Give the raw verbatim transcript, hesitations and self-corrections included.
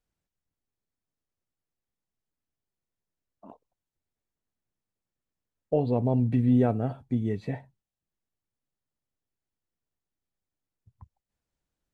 O zaman bir Viyana bir gece.